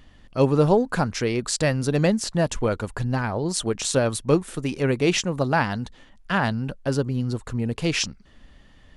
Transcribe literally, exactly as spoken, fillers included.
Over the whole country extends an immense network of canals which serves both for the irrigation of the land and as a means of communication.